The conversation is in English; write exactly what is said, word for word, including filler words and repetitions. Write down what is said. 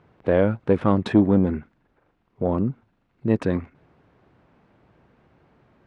There they found two women, one knitting.